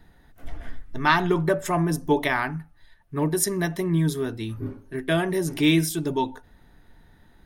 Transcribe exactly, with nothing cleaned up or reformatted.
The man looked up from his book and, noticing nothing newsworthy, returned his gaze to the book.